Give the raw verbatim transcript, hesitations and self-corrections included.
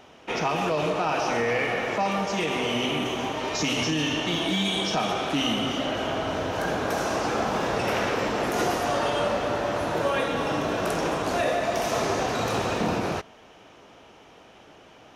长荣大学方介明，请至第一场地。